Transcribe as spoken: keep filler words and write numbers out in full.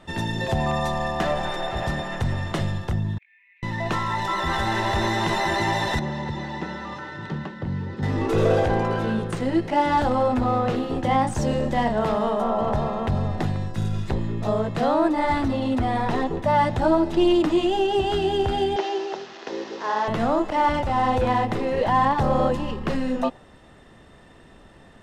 いつか思い出すだろう、大人になった時にあの輝く青い海